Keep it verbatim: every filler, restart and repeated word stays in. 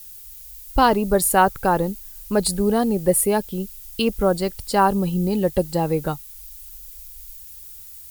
ਭਾਰੀ ਬਰਸਾਤ ਕਾਰਨ ਮਜ਼ਦੂਰਾਂ ਨੇ ਦੱਸਿਆ ਕਿ ਇਹ ਪ੍ਰੋਜੈਕਟ ਚਾਰ ਮਹੀਨੇ ਲਟਕ ਜਾਵੇਗਾ।